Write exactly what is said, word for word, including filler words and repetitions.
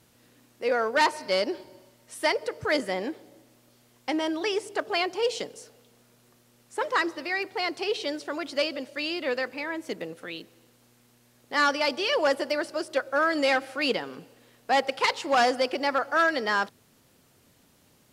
They were arrested, sent to prison, and then leased to plantations. Sometimes the very plantations from which they had been freed or their parents had been freed. Now, the idea was that they were supposed to earn their freedom, but the catch was they could never earn enough